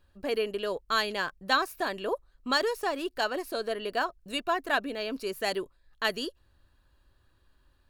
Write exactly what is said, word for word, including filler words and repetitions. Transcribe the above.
డెబ్బైరెండులో ఆయన దాస్తాన్లో మరోసారి కవల సోదరులుగా ద్విపాత్రాభినయం చేశారు, అది